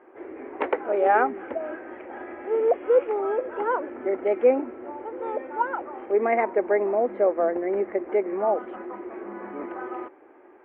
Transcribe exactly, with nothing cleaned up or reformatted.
Oh yeah? You're digging? We might have to bring mulch over and then you could dig mulch.